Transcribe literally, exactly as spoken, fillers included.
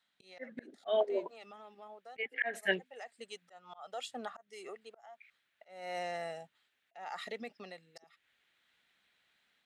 هي آه. بتخضّني ما هو ما هو ده الفكرة، أنا للأسف. باحب الأكل جدًا، ما أقدرش إن حد يقول لي بقى آآ أ أحرمِك من ال